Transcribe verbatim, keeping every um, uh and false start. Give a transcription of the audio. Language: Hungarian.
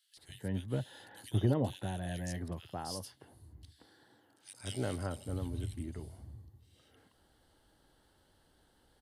könyvbe, aki nem adtál erre exakt választ. Hát nem, hát nem, nem vagyok író.